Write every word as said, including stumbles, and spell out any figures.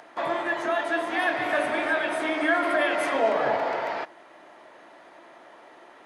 From the judges yet, because we haven't seen your fan score.